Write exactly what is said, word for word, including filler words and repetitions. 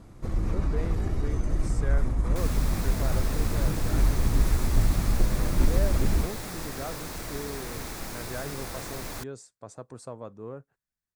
Tudo bem, tudo bem, tudo certo. Estou me preparando para viajar. É, é muito ligado porque na viagem eu vou passar uns dias, passar por Salvador.